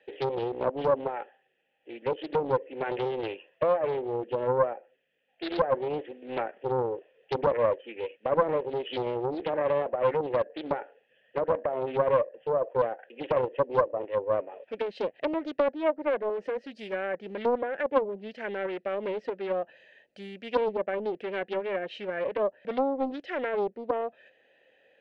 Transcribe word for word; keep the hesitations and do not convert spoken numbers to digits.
ရှင်နောက်ပြီးတော့မှဒီလက်ရှိလုပ်တဲ့စီမံကိန်းတွေအဲ့အရေးကိုကျွန်တော်တို့ကတိကျရင်းစုပြီးမှသူတို့တင်ပြရရှိတယ်။ဘာကြောင့်လဲဆိုလို့ရှိရင်ဝန်ကြီးဌာနတွေကဘာလို့လဲတိမှနောက်တော့တောင်းရတော့အစိုးရကဒီကိစ္စကိုဆက်ပြီးတော့ပန်ထောက်ရမှာဟုတ်တယ်ရှင် N L D ပေါ်ပြီးတော့တော့ဆဲစုကြည်ကဒီမလိုလားအပ်တဲ့ဝန်ကြီးဌာနတွေပေါင်းမယ်ဆိုပြီးတော့ဒီပြီးခဲ့တဲ့ပိုင်းတွေအတွင်းကပြောခဲ့တာရှိပါတယ်အဲ့တော့ဘယ်လိုဝန်ကြီးဌာနတွေပူးပေါင်း